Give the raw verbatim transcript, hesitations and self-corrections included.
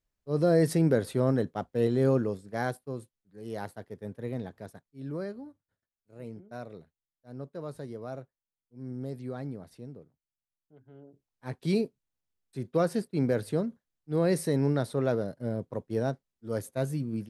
Toda esa inversión, el papeleo, los gastos, y hasta que te entreguen la casa. Y luego Ujú, rentarla. O sea, no te vas a llevar un medio año haciéndolo. ujú, Aquí, si tú haces tu inversión, no es en una sola eh, propiedad, lo estás dividiendo